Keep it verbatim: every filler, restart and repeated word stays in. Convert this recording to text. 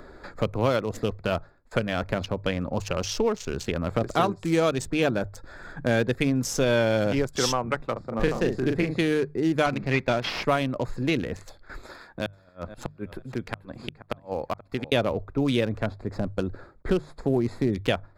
För att då har jag låst upp det för när jag kanske hoppar in och kör sorcery senare. För att precis. Allt du gör i spelet, eh, det finns... Eh, ges till de andra klasserna. Precis, det finns ju i världen kan du hitta Shrine of Lilith. Eh, som du, du kan hitta och aktivera. Och då ger den kanske till exempel plus två i styrka